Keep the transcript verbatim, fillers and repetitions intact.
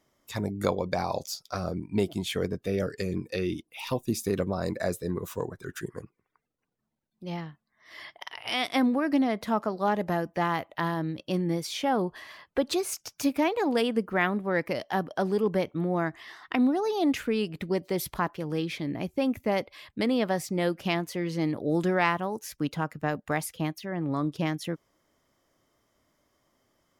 kind of go about um, making sure that they are in a healthy state of mind as they move forward with their treatment. Yeah. And we're going to talk a lot about that um, in this show. But just to kind of lay the groundwork a, a, a little bit more, I'm really intrigued with this population. I think that many of us know cancers in older adults. We talk about breast cancer and lung cancer.